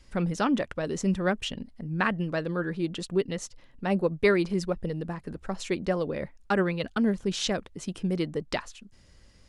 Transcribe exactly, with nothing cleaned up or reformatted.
From his object by this interruption, and maddened by the murder he had just witnessed, Magua buried his weapon in the back of the prostrate Delaware, uttering an unearthly shout as he committed the dastardly